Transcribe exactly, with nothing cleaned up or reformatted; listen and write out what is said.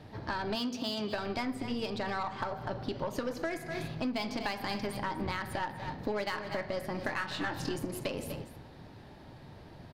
uh, maintain bone density and general health of people. So it was first invented by scientists at NASA for that purpose and for astronauts to use in space.